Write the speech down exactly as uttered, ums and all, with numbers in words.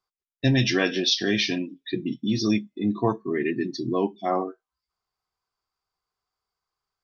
Image registration could be easily incorporated into low-power